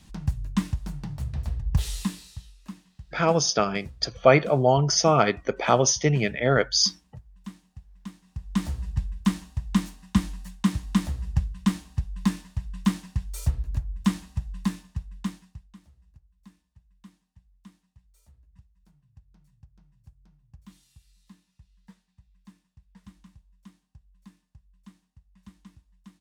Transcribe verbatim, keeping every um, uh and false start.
Palestine to fight alongside the Palestinian Arabs.